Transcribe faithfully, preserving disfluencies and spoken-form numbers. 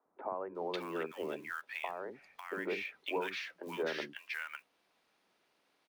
entirely Northern European, Irish, English, Welsh and German.